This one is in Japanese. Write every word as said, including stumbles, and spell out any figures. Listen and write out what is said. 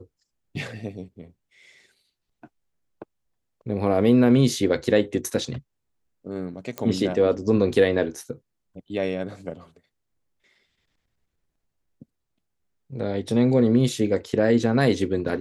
でもほら、みんなミーシーは嫌いって言ってたしね。うん、まあ結構ミーシーってワードどんどん嫌いになるって言ってた。いやいや、なんだろうね。だからいちねんごにミーシーが嫌いじゃない自分であ